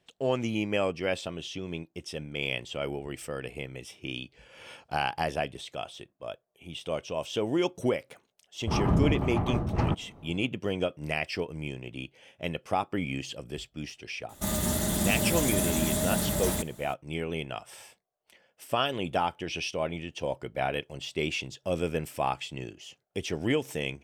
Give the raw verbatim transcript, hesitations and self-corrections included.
on the email address, I'm assuming it's a man, so I will refer to him as he uh, as I discuss it. But he starts off, so real quick, since you're good at making points, you need to bring up natural immunity and the proper use of this booster shot. Natural immunity is not spoken about nearly enough. Finally, doctors are starting to talk about it on stations other than Fox News. It's a real thing,